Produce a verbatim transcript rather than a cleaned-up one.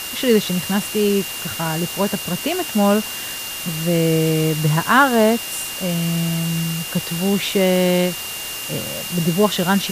שלי זה שנכנסתי ככה לקרוא את הפרטים אתמול, ובהארץ כתבו שבדיווח שרן